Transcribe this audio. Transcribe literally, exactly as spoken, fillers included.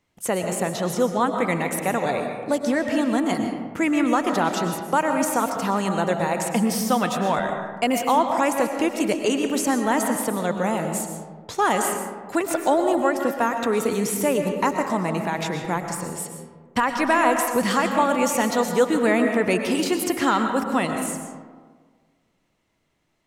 Setting essentials you'll want for your next getaway, like European linen, premium luggage options, buttery soft Italian leather bags, and so much more. And it's all priced at fifty to eighty percent less than similar brands. Plus, Quince only works with factories that use safe and ethical manufacturing practices. Pack your bags with high-quality essentials you'll be wearing for vacations to come with Quince.